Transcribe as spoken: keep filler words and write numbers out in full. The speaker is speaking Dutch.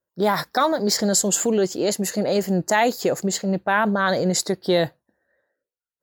ja, kan het misschien dan soms voelen dat je eerst misschien even een tijdje of misschien een paar maanden in een stukje